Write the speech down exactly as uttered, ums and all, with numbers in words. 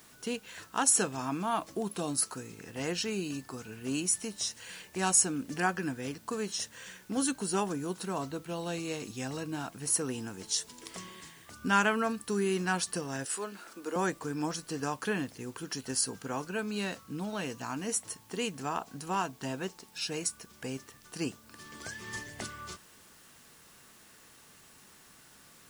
A sa vama u tonskoj režiji Igor Ristić, ja sam Dragana Veljković, muziku za ovo jutro odabrala je Jelena Veselinović. Naravno, tu je i naš telefon, broj koji možete da okrenete i uključite se u program je nula jedanaest tri dva dva devet šest pet tri.